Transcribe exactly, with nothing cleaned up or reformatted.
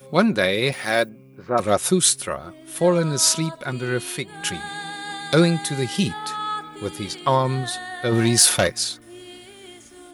One day had Zarathustra fallen asleep under a fig tree, owing to the heat, with his arms over his face.